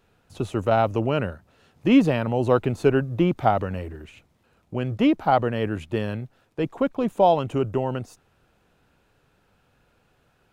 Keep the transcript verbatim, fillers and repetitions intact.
to survive the winter. These animals are considered deep hibernators. When deep hibernators den, they quickly fall into a dormant state.